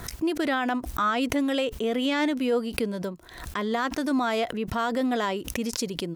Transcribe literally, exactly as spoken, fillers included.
അഗ്നിപുരാണം ആയുധങ്ങളെ എറിയാനുപയോഗിക്കുന്നതും അല്ലാത്തതുമായ വിഭാഗങ്ങളായി തിരിച്ചിരിക്കുന്നു.